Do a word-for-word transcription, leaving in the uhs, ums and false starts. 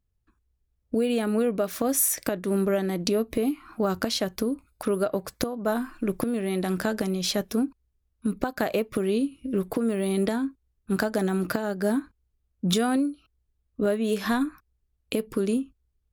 William Wilberforce Kadumbura na Diope wakashatu kuruga October lukumi rwenda nkaaga n'eshatu mpaka April lukumi rwenda nkaaga na mukaaga. John Babiha April